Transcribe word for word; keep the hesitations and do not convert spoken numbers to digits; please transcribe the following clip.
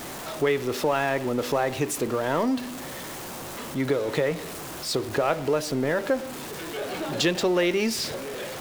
wave the flag. When the flag hits the ground, you go, okay? So God bless America. Gentle ladies,